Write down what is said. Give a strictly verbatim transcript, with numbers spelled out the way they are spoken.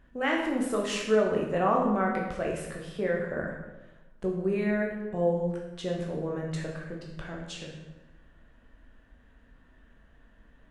laughing so shrilly that all the marketplace could hear her, the weird old gentlewoman took her departure.